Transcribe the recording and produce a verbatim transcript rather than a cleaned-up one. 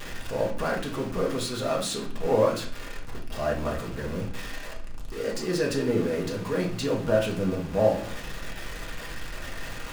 For practical purposes of support, replied Michael grimly. It is at any rate a great deal better than the ball.